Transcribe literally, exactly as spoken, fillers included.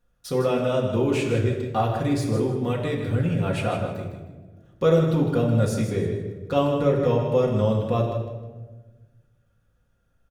સોડાના દોષરહિત આખરી સ્વરૂપ માટે ઘણી આશા હતી, પરંતુ કમનસીબે કાઉન્ટરટૉપ પર નોંધપાત્ર